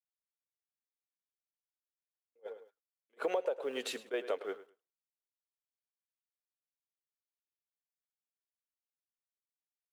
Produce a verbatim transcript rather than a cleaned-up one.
Ouais. Comment t'as connu Typebait un peu?